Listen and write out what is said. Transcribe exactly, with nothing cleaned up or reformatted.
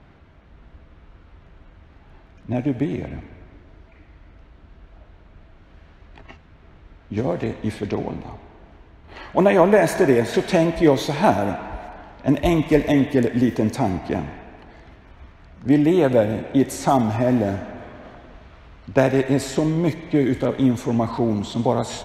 När du ber, gör det i fördolda. Och när jag läste det så tänkte jag så här, en enkel, enkel liten tanke. Vi lever i ett samhälle där det är så mycket utav information som bara